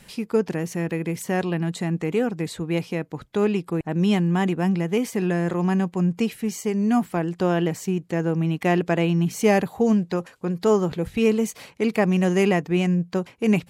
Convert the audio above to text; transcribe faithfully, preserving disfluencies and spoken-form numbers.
México, tras regresar la noche anterior de su viaje apostólico a Myanmar y Bangladesh, el romano pontífice no faltó a la cita dominical para iniciar, junto con todos los fieles, el camino del Adviento en España.